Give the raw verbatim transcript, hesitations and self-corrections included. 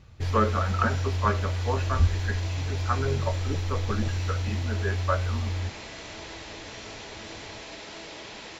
Sollte ein einflussreicher Vorstand effektives Handeln auf höchster politischer Ebene weltweit ermöglichen.